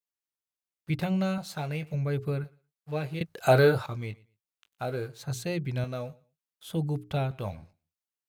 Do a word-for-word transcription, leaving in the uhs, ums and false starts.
बिथांना सानै फंबायफोर वाहिद आरो हामिद आरो सासे बिनानाव शगुफ्ता दं।